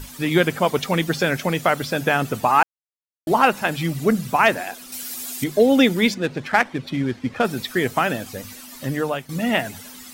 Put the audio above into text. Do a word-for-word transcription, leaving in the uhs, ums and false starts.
that you had to come up with twenty percent or twenty-five percent down to buy, a lot of times you wouldn't buy that. The only reason it's attractive to you is because it's creative financing. And you're like, man,